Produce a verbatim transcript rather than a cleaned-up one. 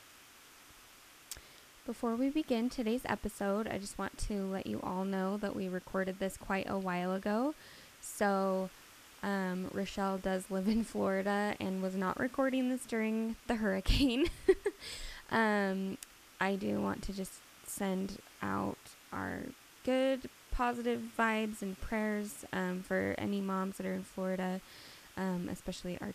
Before we begin today's episode, I just want to let you all know that we recorded this quite a while ago. So um, Rochelle does live in Florida and was not recording this during the hurricane. um, I do want to just send out our good, positive vibes and prayers um, for any moms that are in Florida, um, especially our